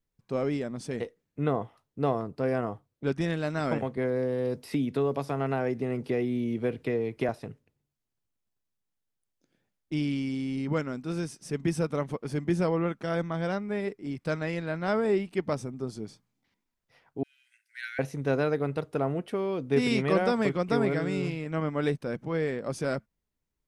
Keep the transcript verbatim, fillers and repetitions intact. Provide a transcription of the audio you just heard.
Todavía, no sé. Eh, no, no, todavía no. Lo tiene en la Es nave. como que sí, todo pasa en la nave y tienen que ahí ver qué, qué hacen. Y bueno, entonces se empieza a transfo- se empieza a volver cada vez más grande y están ahí en la nave. ¿Y qué pasa entonces? Uh, a ver, sin tratar de contártela mucho, de Sí, primera, contame, porque contame que a igual. mí no me molesta. Después, o sea,